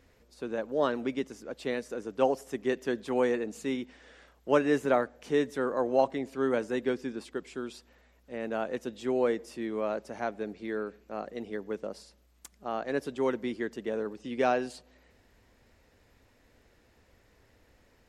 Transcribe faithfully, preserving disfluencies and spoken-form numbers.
so that, one, we get to, a chance as adults to get to enjoy it and see what it is that our kids are, are walking through as they go through the Scriptures. And uh, it's a joy to uh, to have them here uh, in here with us. Uh, and it's a joy to be here together with you guys.